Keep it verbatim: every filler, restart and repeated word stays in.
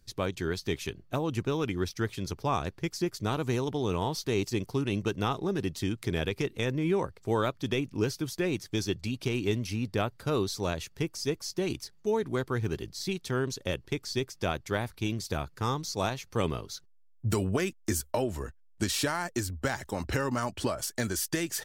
by jurisdiction. Eligibility restrictions apply. Pick six not available in all states, including but not limited to Connecticut and New York. For up-to-date list of states, visit dkng.co slash pick six states. Void where prohibited. See terms at pick six dot draftkings dot com slash promos. The wait is over. The Chi is back on Paramount Plus, and the stakes